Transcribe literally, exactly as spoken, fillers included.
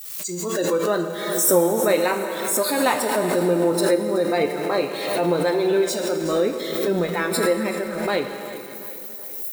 Chính quốc tế cuối tuần số bảy mươi lăm, số khép lại cho tuần từ mười một cho đến mười bảy tháng bảy và mở ra những lưu ý cho tuần mới từ mười tám cho đến hai mươi tư tháng bảy.